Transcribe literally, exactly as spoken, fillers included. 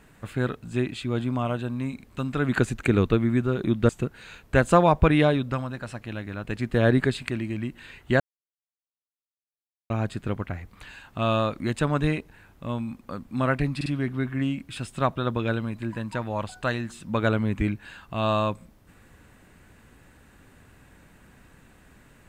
Warfare जे शिवाजी महाराजांनी तंत्र विकसित केलं होतं विविध युद्धात, त्याचा वापर या युद्धामध्ये कसा केला गेला, त्याची तयारी कशी केली गेली, या हा चित्रपट आहे। याच्यामध्ये मराठ्यांची वेगवेगळी शस्त्र आपल्याला बघायला मिळतील, त्यांच्या वॉर स्टाईल्स बघायला मिळतील,